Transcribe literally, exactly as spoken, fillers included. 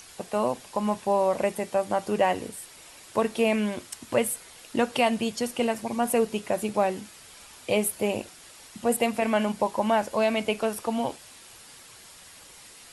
todo como por recetas naturales, porque mm, pues lo que han dicho es que las farmacéuticas igual, este, pues te enferman un poco más. Obviamente hay cosas como